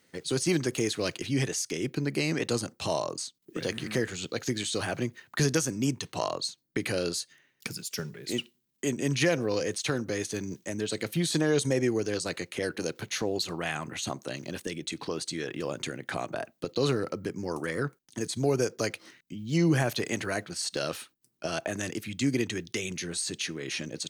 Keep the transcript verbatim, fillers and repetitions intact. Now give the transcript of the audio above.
Right? So it's even the case where like if you hit escape in the game, it doesn't pause. Right. It, like your characters, like things are still happening because it doesn't need to pause because because it's turn based. It, in in general, it's turn based, and and there's like a few scenarios maybe where there's like a character that patrols around or something, and if they get too close to you, you'll enter into combat. But those are a bit more rare. It's more that like you have to interact with stuff. Uh, and then if you do get into a dangerous situation, it's a